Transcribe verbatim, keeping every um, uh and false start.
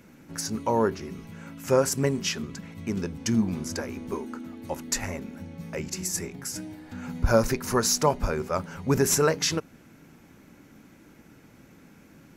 and origin first mentioned in the Domesday Book of ten eighty-six. Perfect for a stopover with a selection of